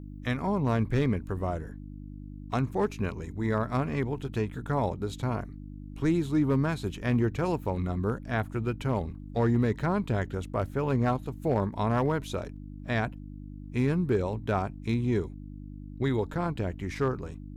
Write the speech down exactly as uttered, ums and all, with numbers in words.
an online payment provider. Unfortunately, we are unable to take your call at this time. Please leave a message and your telephone number after the tone, or you may contact us by filling out the form on our website at ian bill dot e u. We will contact you shortly.